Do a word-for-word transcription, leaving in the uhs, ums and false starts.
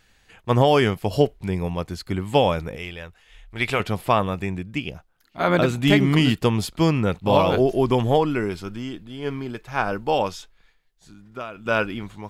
Man har ju en förhoppning om att det skulle vara en alien. Men det är klart som fan att det inte är det. Ja, men alltså det, det är ju mytomspunnet bara. Och, och de håller det så. Det är, det är en militärbas där, där information